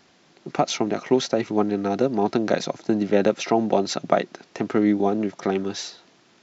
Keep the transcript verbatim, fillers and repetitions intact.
apart from their close ties with one another mountain Guides often develop strong bonds albeit temporary ones with climbers